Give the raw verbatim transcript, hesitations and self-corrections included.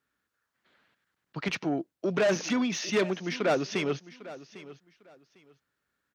Porque, tipo, o Brasil em si é muito misturado, sim, mas...